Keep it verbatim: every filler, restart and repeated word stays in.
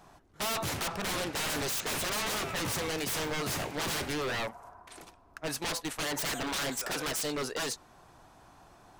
But I'll put a link down in the description. I don't really play too many singles. When I do though, it's mostly for Inside the Minds because my singles is